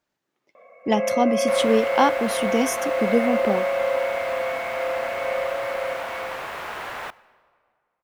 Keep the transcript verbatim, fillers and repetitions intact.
La Trobe est située à au sud-est de Devonport.